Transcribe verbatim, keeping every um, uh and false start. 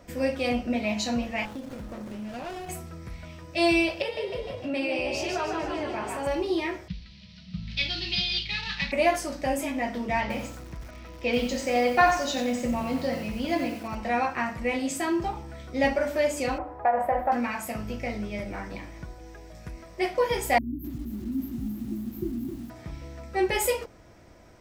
fue quien me leyó mis registros por primera vez. Eh, él me lleva a una vida pasada mía en donde me dedicaba a crear sustancias naturales, que dicho sea de paso, yo en ese momento de mi vida me encontraba realizando la profesión para ser farmacéutica el día de mañana. Después de ser, me empecé